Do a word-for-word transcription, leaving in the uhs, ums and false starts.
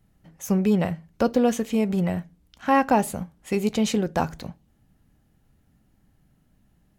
Sunt bine. Totul o să fie bine. Hai acasă, să-i zicem și lui tactu.